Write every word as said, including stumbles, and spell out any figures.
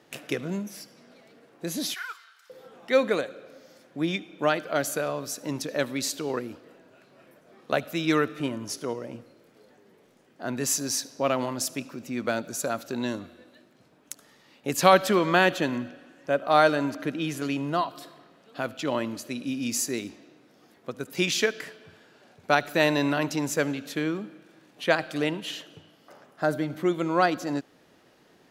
Gibbons. This is true. Google it. We write ourselves into every story, like the European story. And this is what I want to speak with you about this afternoon. It's hard to imagine that Ireland could easily not have joined the E E C. But the Taoiseach, back then in nineteen seventy-two, Jack Lynch, has been proven right in